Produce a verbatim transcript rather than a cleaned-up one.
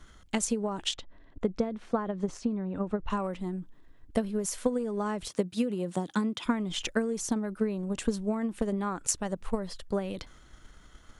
As he watched, the dead flat of the scenery overpowered him, though he was fully alive to the beauty of that untarnished early summer green which was worn for the nonce by the poorest blade.